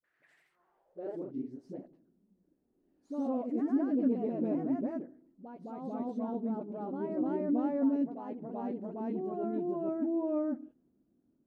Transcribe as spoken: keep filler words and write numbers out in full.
That's what Jesus said. So it's not going to get better and better. By solving the problem of the environment, by providing for the needs of the poor,